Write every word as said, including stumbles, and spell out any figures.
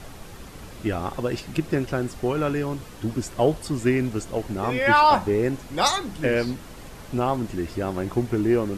Ja, aber ich gebe dir einen kleinen Spoiler, Leon. Du bist auch zu sehen, wirst auch namentlich ja, erwähnt. Namentlich? Ähm, namentlich, ja, mein Kumpel Leon und